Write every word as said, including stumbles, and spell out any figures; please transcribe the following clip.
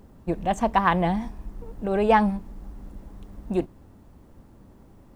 หยุดราชการนะรู้หรือยังหยุด